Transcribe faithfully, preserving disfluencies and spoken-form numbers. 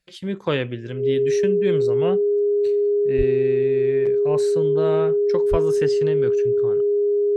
kimi koyabilirim diye düşündüğüm zaman eee, aslında çok fazla seçeneğim yok çünkü o an.